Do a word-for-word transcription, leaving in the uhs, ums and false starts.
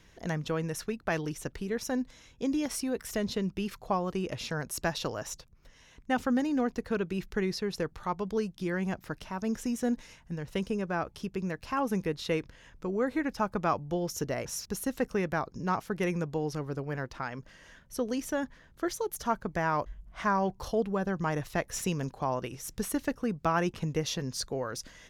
And I'm joined this week by Lisa Peterson, N D S U Extension Beef Quality Assurance Specialist. Now, for many North Dakota beef producers, they're probably gearing up for calving season, and they're thinking about keeping their cows in good shape. But we're here to talk about bulls today, specifically about not forgetting the bulls over the winter time. So, Lisa, first let's talk about how cold weather might affect semen quality, specifically body condition scores.